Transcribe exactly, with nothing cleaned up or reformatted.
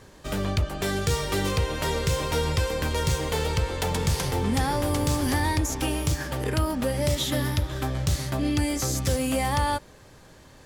На луганських рубежах ми стояли.